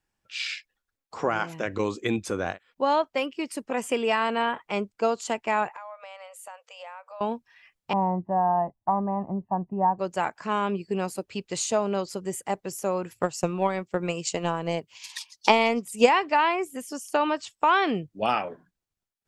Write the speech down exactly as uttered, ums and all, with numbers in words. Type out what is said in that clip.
craft yeah. that goes into that. Well, thank you to Brasiliana, and go check out Our Man in Santiago and uh, our man in santiago dot com. You can also peep the show notes of this episode for some more information on it. And yeah, guys, this was so much fun. Wow.